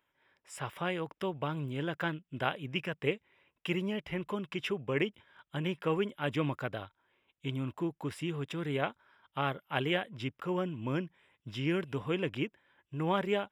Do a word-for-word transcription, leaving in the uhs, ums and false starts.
ᱥᱟᱯᱷᱟᱭ ᱚᱠᱛᱚ ᱵᱟᱝ ᱧᱮᱞ ᱟᱠᱟᱱ ᱫᱟᱜ ᱤᱫᱤ ᱠᱟᱛᱮ ᱠᱤᱨᱤᱧᱤᱭᱟᱹ ᱴᱷᱮᱱ ᱠᱷᱚᱱ ᱠᱤᱪᱷᱩ ᱵᱟᱹᱲᱤᱡ ᱟᱹᱱᱟᱹᱭᱠᱟᱹᱣᱤᱧ ᱟᱸᱡᱚᱢ ᱟᱠᱟᱫᱟ ᱾ ᱤᱧ ᱩᱱᱠᱩ ᱠᱩᱥᱤ ᱦᱚᱪᱚ ᱨᱮᱭᱟᱜ ᱟᱨ ᱟᱞᱮᱭᱟᱜ ᱡᱤᱯᱠᱟᱹᱣᱟᱱ ᱢᱟᱹᱱ ᱡᱤᱭᱟᱹᱲ ᱫᱚᱦᱚᱭ ᱞᱟᱹᱜᱤᱫ ᱱᱚᱶᱟ ᱨᱮᱭᱟᱜ